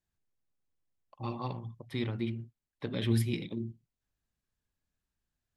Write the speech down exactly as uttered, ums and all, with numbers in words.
اه اه خطيرة دي، تبقى جوسي أوي.